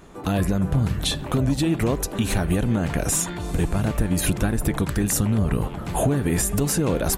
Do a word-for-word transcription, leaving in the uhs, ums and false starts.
Island Punch con D J Rod y Javier Macas. Prepárate a disfrutar este cóctel sonoro. Jueves, doce horas